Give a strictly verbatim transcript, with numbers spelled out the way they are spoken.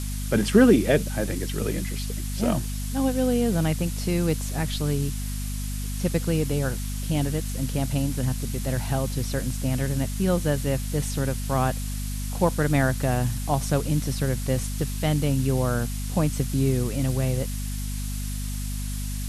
but it's really, it, I think it's really interesting. So yeah. No, it really is. And I think, too, it's actually typically they are candidates and campaigns that have to be that are held to a certain standard. And it feels as if this sort of brought corporate America also into sort of this defending your points of view in a way that